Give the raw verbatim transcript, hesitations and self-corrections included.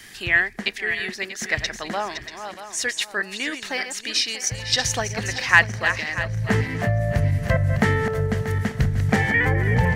Here, if you're using SketchUp alone, search for new plant species just like in the C A D plugin.